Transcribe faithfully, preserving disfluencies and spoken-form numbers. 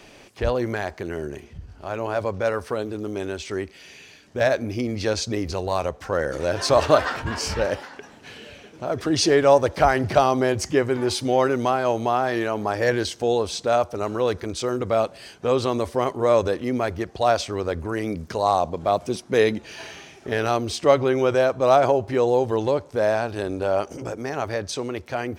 Kelly McInerney. I don't have a better friend in the ministry. That and he just needs a lot of prayer. That's all I can say. I appreciate all the kind comments given this morning. My, oh my, you know, my head is full of stuff, and I'm really concerned about those on the front row that you might get plastered with a green glob about this big. And I'm struggling with that, but I hope you'll overlook that. And uh, but man, I've had so many kind